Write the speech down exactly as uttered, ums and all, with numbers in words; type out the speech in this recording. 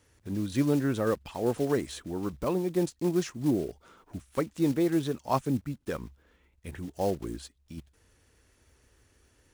The New Zealanders are a powerful race who are rebelling against English rule, who fight the invaders and often beat them, and who always eat